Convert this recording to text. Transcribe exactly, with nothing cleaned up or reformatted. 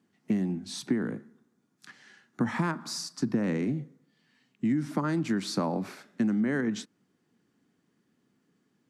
in spirit. Perhaps today you find yourself in a marriage